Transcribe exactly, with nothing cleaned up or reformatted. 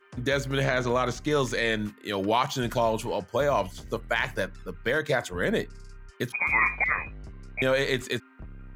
Desmond has a lot of skills, and you know, watching the college football playoffs, the fact that the Bearcats were in it, it's you know, it's it's